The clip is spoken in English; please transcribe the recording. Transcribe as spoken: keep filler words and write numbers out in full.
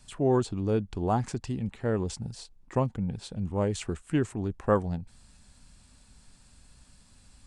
These wars had led to laxity and carelessness. Drunkenness and vice were fearfully prevalent.